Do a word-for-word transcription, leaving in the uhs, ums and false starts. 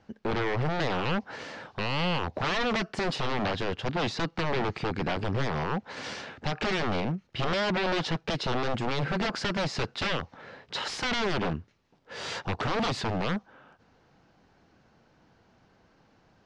했네요. 어, 과연 같은 질문 맞아요. 저도 있었던 걸로 기억이 나긴 해요. 박혜련님, 비밀번호 찾기 질문 중에 흑역사도 있었죠? 첫사랑 이름. 아, 그런 게 있었나?